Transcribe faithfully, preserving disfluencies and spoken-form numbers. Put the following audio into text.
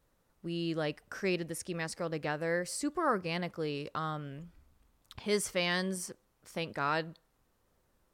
we like created the Ski Mask Girl together super organically. Um, his fans, thank God,